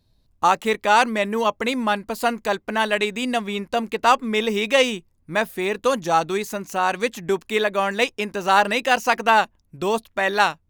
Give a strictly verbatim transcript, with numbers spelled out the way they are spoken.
ਆਖ਼ਿਰਕਾਰ ਮੈਨੂੰ ਆਪਣੀ ਮਨਪਸੰਦ ਕਲਪਨਾ ਲੜੀ ਦੀ ਨਵੀਨਤਮ ਕਿਤਾਬ ਮਿਲ ਹੀ ਗਈ ਮੈਂ ਫਿਰ ਤੋਂ ਜਾਦੂਈ ਸੰਸਾਰ ਵਿੱਚ ਡੁੱਬਕੀ ਲਗਾਉਣ ਲਈ ਇੰਤਜ਼ਾਰ ਨਹੀਂ ਕਰ ਸਕਦਾ ਦੋਸਤ ਪਹਿਲਾ